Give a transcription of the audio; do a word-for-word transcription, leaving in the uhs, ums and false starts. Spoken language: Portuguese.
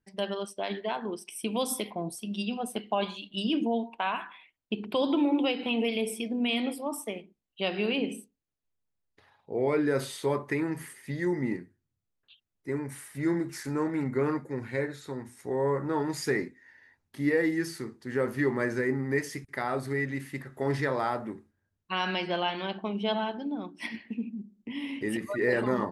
da velocidade da luz, que se você conseguir, você pode ir e voltar e todo mundo vai ter envelhecido menos você. Já viu isso? Olha só, tem um filme, tem um filme que, se não me engano, com Harrison Ford, não, não sei, que é isso, tu já viu, mas aí nesse caso ele fica congelado. Ah, mas ela não é congelado, não. Se Ele, fi- você é, não,